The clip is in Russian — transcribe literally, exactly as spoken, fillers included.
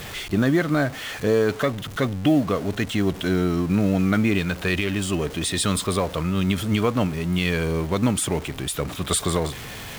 И, наверное, как, как долго вот эти вот, ну, он намерен это реализовать. То есть, если он сказал, там, ну, не в, не в одном, не в одном сроке, то есть, там, кто-то сказал